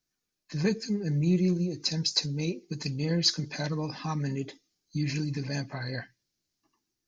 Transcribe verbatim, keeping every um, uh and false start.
The victim immediately attempts to mate with the nearest compatible hominid, usually the vampire.